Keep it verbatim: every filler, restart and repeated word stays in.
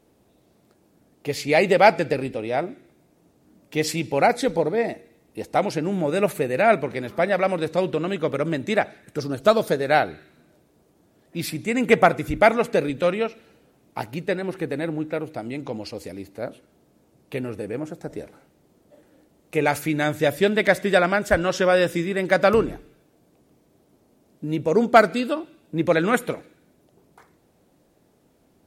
que si hay debate territorial, que si por H o por B, y estamos en un modelo federal, porque en España hablamos de Estado autonómico, pero es mentira, esto es un Estado federal. Y si tienen que participar los territorios, aquí tenemos que tener muy claros también como socialistas que nos debemos a esta tierra. Que la financiación de Castilla-La Mancha no se va a decidir en Cataluña, ni por un partido ni por el nuestro.